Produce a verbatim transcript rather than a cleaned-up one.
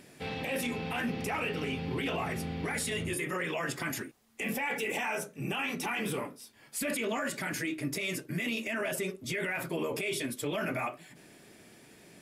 As you undoubtedly realize, Russia is a very large country. In fact, it has nine time zones. Such a large country contains many interesting geographical locations to learn about.